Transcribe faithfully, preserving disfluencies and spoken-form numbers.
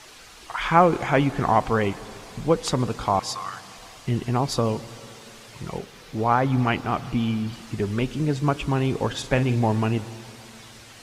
how how you can operate, what some of the costs are, and, and also, you know, why you might not be either making as much money or spending more money